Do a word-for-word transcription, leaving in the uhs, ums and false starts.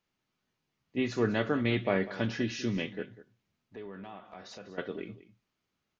These were never made by a country shoemaker; they were not, I said readily.